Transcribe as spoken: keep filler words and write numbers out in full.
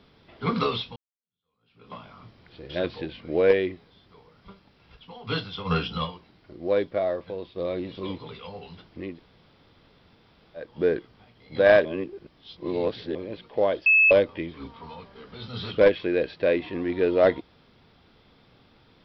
Who do those small business owners rely on? See, that's just way... Small business owners know... Way powerful, so I usually locally owned. Need that, but that, little, that's quite selective, especially that station, because I